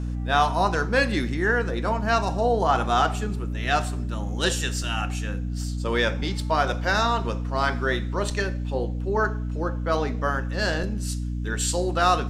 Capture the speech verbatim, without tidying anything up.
Now on their menu here, they don't have a whole lot of options, but they have some delicious options. So we have meats by the pound with prime grade brisket, pulled pork, pork belly burnt ends. They're sold out of